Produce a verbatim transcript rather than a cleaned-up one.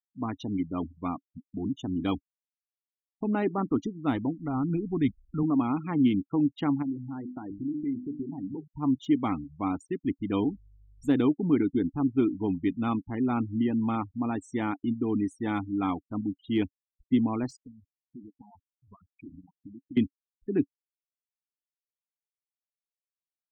ba trăm nghìn đồng và bốn trăm nghìn đồng. Hôm nay, Ban tổ chức giải bóng đá nữ vô địch Đông Nam Á hai không hai hai tại Philippines sẽ tiến hành bốc thăm chia bảng và xếp lịch thi đấu. Giải đấu có mười đội tuyển tham dự gồm Việt Nam, Thái Lan, Myanmar, Malaysia, Indonesia, Lào, Campuchia, Timor-Leste, Singapore và chủ nhà Philippines sẽ được